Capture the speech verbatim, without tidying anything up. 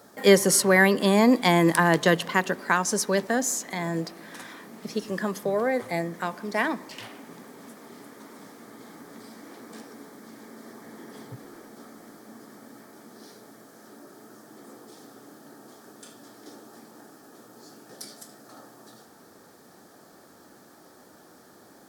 Is the swearing in, and uh, Judge Patrick Krause is with us, and if he can come forward, and I'll come down.